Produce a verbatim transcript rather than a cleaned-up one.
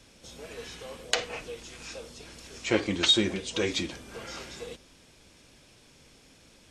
Checking to see if it's dated.